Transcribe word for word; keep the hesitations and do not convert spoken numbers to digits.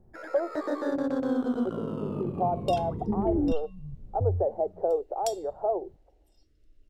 Podcast. I'm your, I'm a set head coach. I am your host.